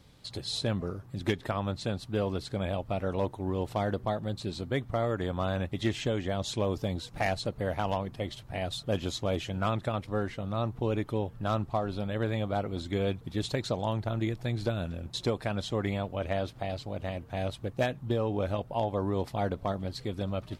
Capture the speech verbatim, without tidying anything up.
It's December. It's a good common sense bill that's going to help out our local rural fire departments. It's a big priority of mine. It just shows you how slow things pass up here, how long it takes to pass legislation. Non-controversial, non-political, non-partisan. Everything about it was good. It just takes a long time to get things done, and still kind of sorting out what has passed, what had passed. But that bill will help all of our rural fire departments, give them up to